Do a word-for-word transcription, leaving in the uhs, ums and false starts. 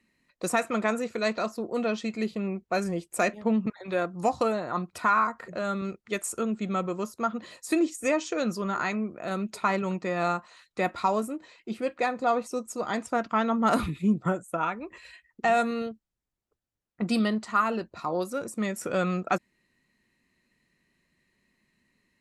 Das heißt, man kann sich vielleicht auch zu unterschiedlichen, weiß ich nicht, Zeitpunkten ja. in der Woche, am Tag ähm, jetzt irgendwie mal bewusst machen. Das finde ich sehr schön, so eine Einteilung der, der Pausen. Ich würde gern, glaube ich, so zu eins, zwei, drei nochmal irgendwie mal sagen. Ähm, die mentale Pause ist mir jetzt, ähm, also